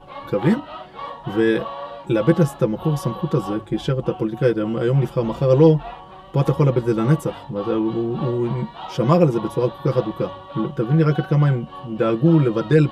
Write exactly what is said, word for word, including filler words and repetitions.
קווים, ולאבד את המקור הסמכות הזה, כי שרת הפוליטיקאית, היום נבחר, מחר לא, פה אתה יכול לאבד את זה לנצח, והוא שמר על זה בצורה כל כך אדוקה. תביני רק עד כמה הם דאגו לבדל